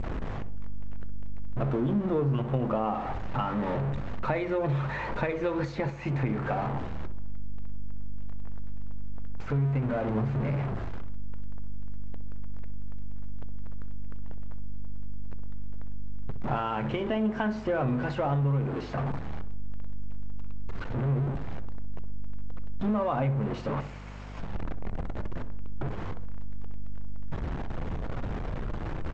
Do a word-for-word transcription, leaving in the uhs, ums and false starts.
あと Windows の方があの改造改造がしやすいというか、そういう点がありますね。ああ、携帯に関しては昔は Android でした。うん、今は iPhone にしてます。